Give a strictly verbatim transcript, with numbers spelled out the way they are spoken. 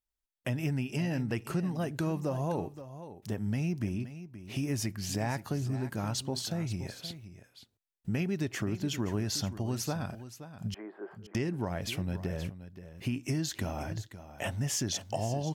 And in the end, they couldn't let go of the hope that maybe he is exactly who the Gospels say he is. Maybe the truth is really as simple as that. Jesus did rise from the dead. He is God, and this is all